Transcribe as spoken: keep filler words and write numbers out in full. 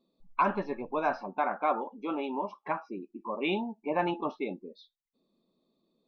Antes de que pueda saltar a cabo, John Amos, Kathy y Corinne quedan inconscientes.